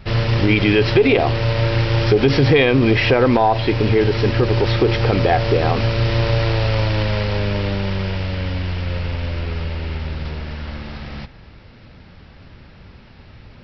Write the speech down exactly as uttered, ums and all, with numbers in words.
redo this video. So this is him. We shut him off so you can hear the centrifugal switch come back down.